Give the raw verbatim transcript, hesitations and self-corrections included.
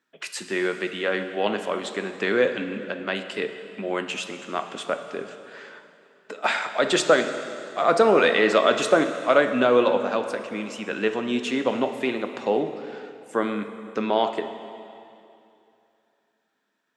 to do a video, one, if I was going to do it and, and make it more interesting from that perspective. I just don't, I don't know what it is. I just don't, I don't know a lot of the health tech community that live on YouTube. I'm not feeling a pull from the market